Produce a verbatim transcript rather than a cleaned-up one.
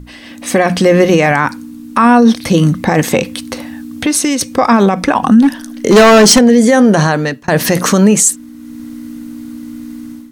för att leverera allting perfekt, precis på alla plan. Jag känner igen det här med perfektionism.